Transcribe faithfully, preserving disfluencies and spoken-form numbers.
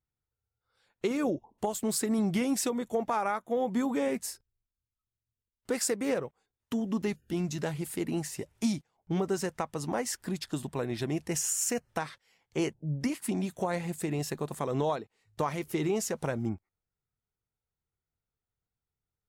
Eu posso não ser ninguém se eu me comparar com o Bill Gates. Perceberam? Tudo depende da referência. E uma das etapas mais críticas do planejamento é setar, é definir qual é a referência que eu estou falando. Olha, então a referência para mim